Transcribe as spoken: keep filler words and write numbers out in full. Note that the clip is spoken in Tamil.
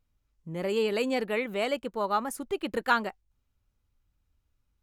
நிறைய இளைஞர்கள் வேலைக்கு போகாம சுத்திக்கிட்டு இருக்காங்க.